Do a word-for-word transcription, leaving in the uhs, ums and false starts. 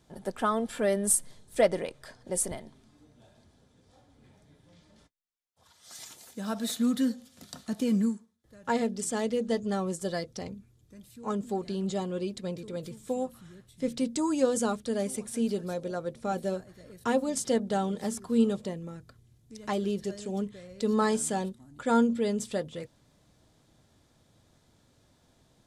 the Crown Prince Frederik. Listen in. I have decided that now is the right time. On fourteenth January twenty twenty-four, fifty-two years after I succeeded my beloved father, I will step down as Queen of Denmark. I leave the throne to my son, Crown Prince Frederik.